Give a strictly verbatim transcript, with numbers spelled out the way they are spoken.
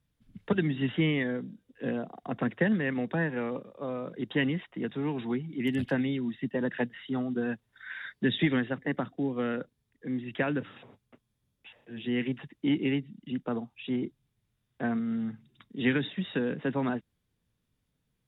pas de musicien euh, euh, en tant que tel, mais mon père euh, euh, est pianiste. Il a toujours joué. Il vient d'une famille où c'était la tradition de, de suivre un certain parcours euh, musical. De... J'ai hérité, hérité, pardon, j'ai, euh, j'ai reçu ce, cette formation.